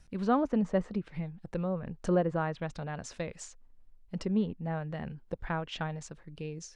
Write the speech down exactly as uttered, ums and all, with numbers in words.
It was almost a necessity for him, at the moment, to let his eyes rest on Anna's face, and to meet, now and then, the proud shyness of her gaze.